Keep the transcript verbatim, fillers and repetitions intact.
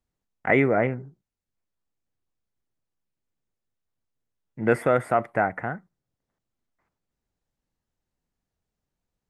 ايوه ايوه. ده السؤال الصعب بتاعك ها.